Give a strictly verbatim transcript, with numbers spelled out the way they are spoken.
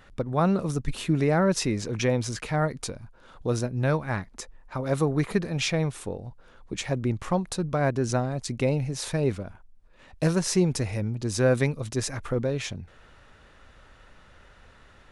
But one of the peculiarities of James's character was that no act, however wicked and shameful, which had been prompted by a desire to gain his favour, ever seemed to him deserving of disapprobation.